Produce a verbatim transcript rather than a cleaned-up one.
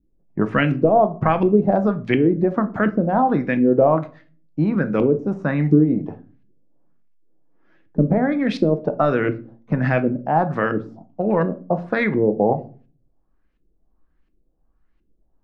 Your friend's dog probably has a very different personality than your dog, even though it's the same breed. Comparing yourself to others can have an adverse or a favorable